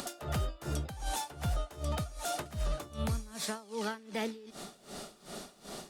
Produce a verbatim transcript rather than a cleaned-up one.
Mana жалған дәлел